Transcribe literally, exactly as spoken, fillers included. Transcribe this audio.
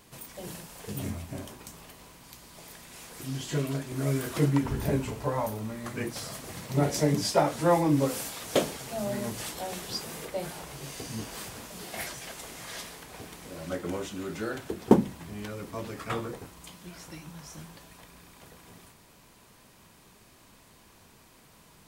Thank you. Thank you. I'm just going to let you know there could be a potential problem. I mean, it's, I'm not saying to stop drilling, but... No, I understand. Thank you. Uh, make a motion to adjourn. Any other public comment? At least they listened.